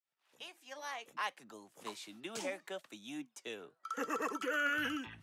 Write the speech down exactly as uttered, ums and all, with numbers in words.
If you like, I could go fishing. New haircut for you, too. Okay.